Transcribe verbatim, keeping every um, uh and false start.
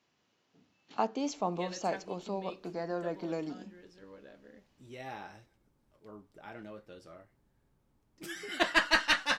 Artists from both sides also work together regularly. Yeah, or I don't know what those are.